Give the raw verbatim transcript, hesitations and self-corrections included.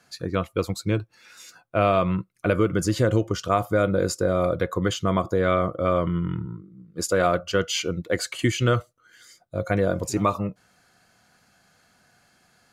Ich weiß gar nicht, wie das funktioniert. Ähm, er wird mit Sicherheit hoch bestraft werden. Da ist der, der Commissioner, macht er ja, ähm, ist da ja Judge und Executioner. Äh, kann ja im Prinzip ja. machen.